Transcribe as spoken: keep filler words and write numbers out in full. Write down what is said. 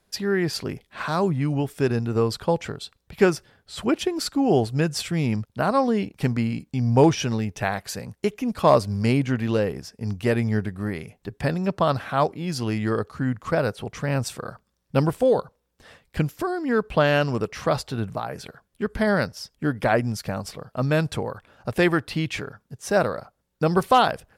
seriously how you will fit into those cultures. Because switching schools midstream not only can be emotionally taxing, it can cause major delays in getting your degree, depending upon how easily your accrued credits will transfer. Number four, confirm your plan with a trusted advisor, your parents, your guidance counselor, a mentor, a favorite teacher, et cetera. Number five,